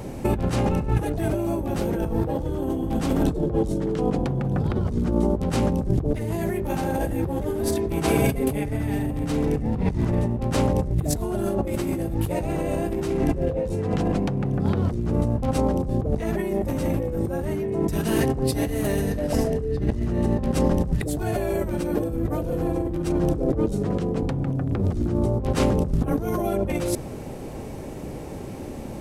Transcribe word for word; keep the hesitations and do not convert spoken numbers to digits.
Everybody wants to be a cat. It's gonna be a cat. Everything I like to digest. It's where I roam. Aurora makes